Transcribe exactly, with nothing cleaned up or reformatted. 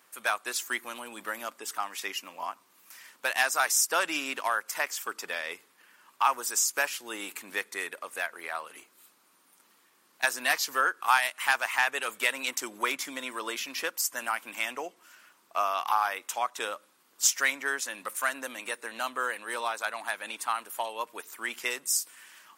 about this frequently. We bring up this conversation a lot. But as I studied our text for today, I was especially convicted of that reality. As an extrovert, I have a habit of getting into way too many relationships than I can handle. Uh, I talk to strangers and befriend them and get their number and realize I don't have any time to follow up with three kids